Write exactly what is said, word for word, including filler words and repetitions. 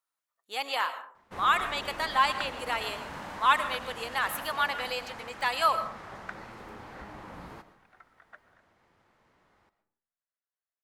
ஏன்யா மாடு மேய்க்கத்தான் லாய்க்கு என்கிறாயே, மாடு மேய்ப்பது என்ன அசிங்கமான வேலை என்று நினைத்தாயோ?